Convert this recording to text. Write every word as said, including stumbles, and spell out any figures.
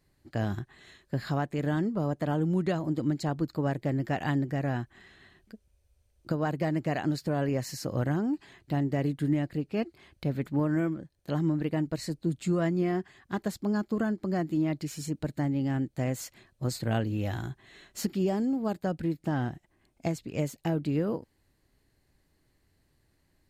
Ke, kekhawatiran bahwa terlalu mudah untuk mencabut kewarganegaraan negara kewarganegaraan Australia seseorang. Dan dari dunia kriket, David Warner telah memberikan persetujuannya atas pengaturan penggantinya di sisi pertandingan tes Australia. Sekian Warta Berita S B S Audio.